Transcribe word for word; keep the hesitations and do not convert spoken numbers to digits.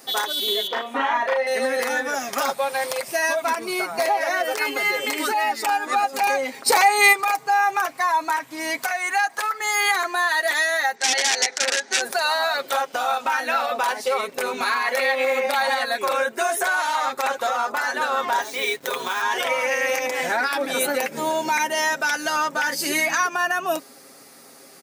बाकी तुम्हारे पवन मिसे पानी तेरे मिसे शरबत সেই মতো মাকা মাকি কইরা তুমি আমারে দয়াল করতেছ কত ভালোবাসি তোমারে দয়াল করতেছ কত ভালোবাসি তোমারে আমি যে তোমারে ভালোবাসি আমার মুখ